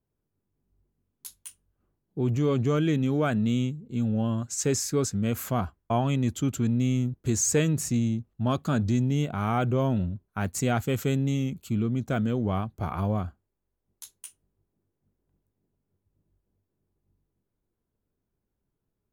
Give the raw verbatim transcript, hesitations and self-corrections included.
Ojú ọjọ́ lè ní wà ní ìwọ̀n Celsius mẹ́fà, ọ̀rìn ní tútù ní pẹ̀sẹ́ǹtì mọ́kàndínláàádọ́rùn-ún àti afẹ́fẹ́ ní kìlómítà mẹ́wàá per hour.